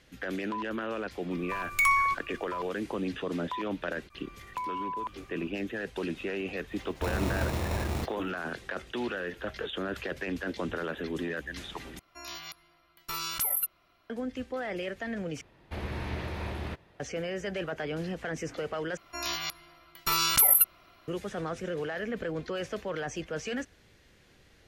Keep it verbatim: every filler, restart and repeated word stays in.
También un llamado a la comunidad a que colaboren con información para que los grupos de inteligencia de policía y ejército puedan dar con la captura de estas personas que atentan contra la seguridad de nuestro municipio. ¿Algún tipo de alerta en el municipio? Desde el batallón Francisco de Paula. Grupos armados irregulares, le pregunto esto por las situaciones